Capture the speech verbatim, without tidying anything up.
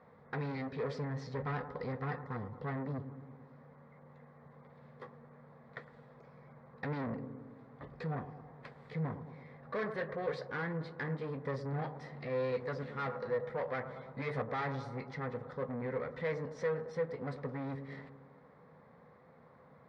I mean, if you're saying this is your back, your back plan, plan B. I mean, come on, come on. According to the reports, Ange, Angie does not, uh, doesn't have the proper UEFA badges to take charge of a club in Europe. At present, Celtic must believe